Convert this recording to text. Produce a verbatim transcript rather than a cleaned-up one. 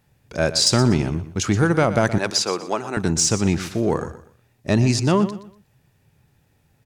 at Sirmium, which we heard about back in episode one hundred seventy-four, and he's known